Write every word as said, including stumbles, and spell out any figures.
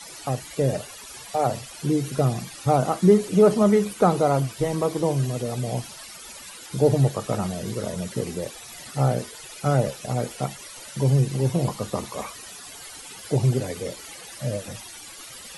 あって、はい、美術館、はい、あ、美広島美術館から原爆ドームまではもうごふんもかからないぐらいの距離で、はい、はい、はい、あ、ごふん、ごふんはかかるか。ごふんぐらいで、え